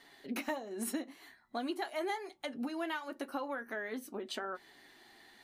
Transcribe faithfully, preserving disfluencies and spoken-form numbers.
Because, let me tell, and then we went out with the coworkers, which are